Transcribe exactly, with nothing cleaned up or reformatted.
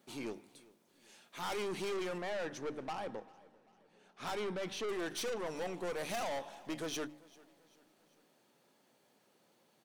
healed. How do you heal your marriage with the Bible? How do you make sure your children won't go to hell because you're